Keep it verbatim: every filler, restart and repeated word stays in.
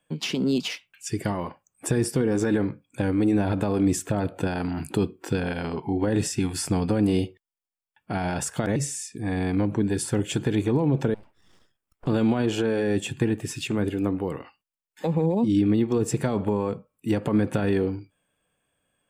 чи ніч. Цікаво. Ця історія з Елем мені нагадала мій старт тут у Вельсі, в Сноудоні. Скарейс, мабуть, десь сорок чотири кілометри, але майже чотири тисячі метрів набору. Ого. І мені було цікаво, бо я пам'ятаю,